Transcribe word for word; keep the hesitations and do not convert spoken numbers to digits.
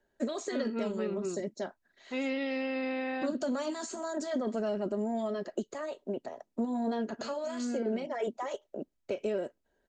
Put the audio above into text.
過ごせるってうんうん思います、うんうん。めっちゃ。へえ。ほんとマイナス何十度とかだともうなんか痛いみたいな。もうなんかう顔出してる目ん。が痛いっていう。